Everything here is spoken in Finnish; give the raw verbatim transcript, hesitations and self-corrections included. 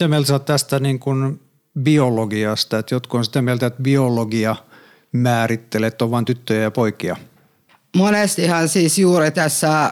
mitä mieltä sä oot tästä niin kuin biologiasta, että jotkut on sitä mieltä, että biologia määrittelee, että on vain tyttöjä ja poikia? Monestihan siis juuri tässä